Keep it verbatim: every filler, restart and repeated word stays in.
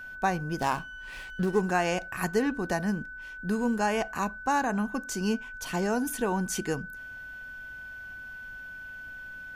아빠입니다. 누군가의 아들보다는 누군가의 아빠라는 호칭이 자연스러운 지금